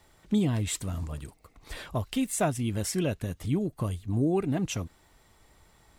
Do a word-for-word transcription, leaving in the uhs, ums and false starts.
Mihály István vagyok. A kétszáz éve született Jókai Mór nem csak